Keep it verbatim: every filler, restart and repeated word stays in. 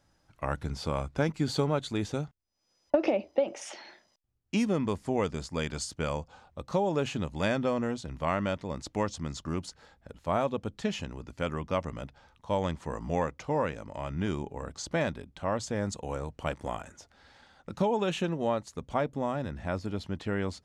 Arkansas. Thank you so much, Lisa. Okay, thanks. Even before this latest spill, a coalition of landowners, environmental, and sportsmen's groups had filed a petition with the federal government calling for a moratorium on new or expanded tar sands oil pipelines. The coalition wants the pipeline and hazardous materials